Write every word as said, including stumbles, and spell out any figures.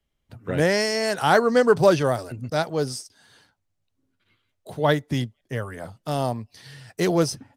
Right. Man, I remember Pleasure Island. That was quite the area. Um, it was